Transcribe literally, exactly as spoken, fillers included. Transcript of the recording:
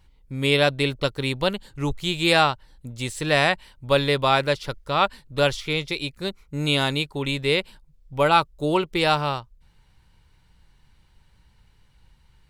मेरा दिल तकरीबन रुकी गेआ जिसलै बल्लेबाज दा छक्का दर्शकें च इक ञ्याणी कुड़ी दे बड़ा कोल पेआ हा।